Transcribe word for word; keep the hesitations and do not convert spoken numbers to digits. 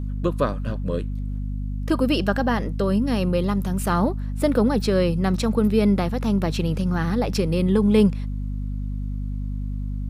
bước vào năm học mới. Thưa quý vị và các bạn, tối ngày mười lăm tháng sáu, sân khấu ngoài trời nằm trong khuôn viên Đài Phát thanh và Truyền hình Thanh Hóa lại trở nên lung linh